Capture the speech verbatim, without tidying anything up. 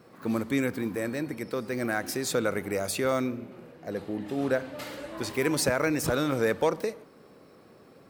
Como nos pide nuestro intendente, que todos tengan acceso a la recreación, a la cultura. Entonces queremos cerrar en el Salón de los Deportes